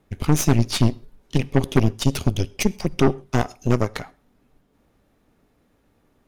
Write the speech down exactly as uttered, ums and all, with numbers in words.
Du prince héritier, il porte le titre de Tupoutoʻa Lavaka.